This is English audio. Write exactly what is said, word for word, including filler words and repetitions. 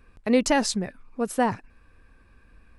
A New Testament, what's that?